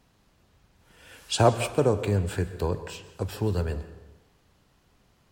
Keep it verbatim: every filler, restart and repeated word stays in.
Saps però què han fet tots? Absolutament.